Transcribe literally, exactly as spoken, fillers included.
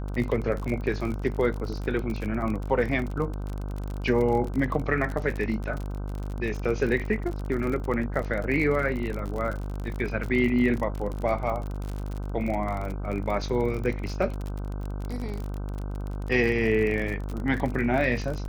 encontrar como que son el tipo de cosas que le funcionan a uno. Por ejemplo, yo me compré una cafeterita de estas eléctricas que uno le pone el café arriba y el agua empieza a hervir y el vapor baja como al, al vaso de cristal. Uh-huh. Eh, me compré una de esas